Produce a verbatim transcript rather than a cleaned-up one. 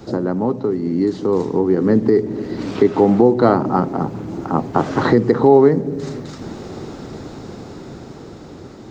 A la moto, y eso obviamente que convoca a, a, a, a gente joven